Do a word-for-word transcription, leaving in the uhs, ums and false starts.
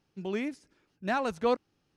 beliefs. Now let's go